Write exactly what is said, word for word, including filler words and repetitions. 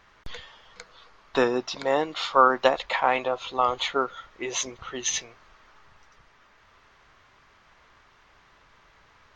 The demand for that kind of launcher is increasing.